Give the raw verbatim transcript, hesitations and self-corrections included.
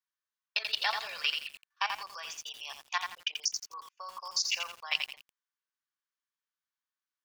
In the elderly, hypoglycemia can produce focal stroke-like